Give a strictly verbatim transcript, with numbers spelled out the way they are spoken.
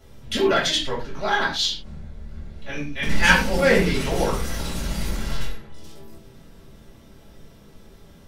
Dude, I just broke the glass. And, and half the way the door.